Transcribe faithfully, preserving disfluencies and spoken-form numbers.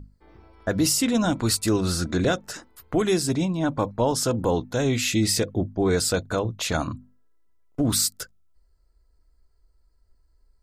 Обессиленно опустил взгляд. В поле зрения попался болтающийся у пояса колчан. Пуст.